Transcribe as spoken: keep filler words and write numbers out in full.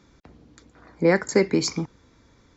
реакция песни